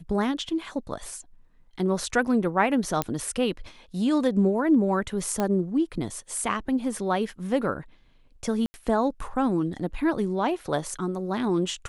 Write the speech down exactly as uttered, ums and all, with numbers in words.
blanched and helpless, and while struggling to right himself and escape, yielded more and more to a sudden weakness, sapping his life vigor, till he fell prone and apparently lifeless on the lounge